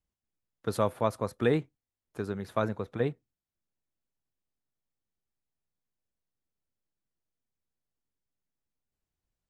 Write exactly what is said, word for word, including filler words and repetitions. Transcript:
O pessoal faz cosplay? Teus amigos fazem cosplay?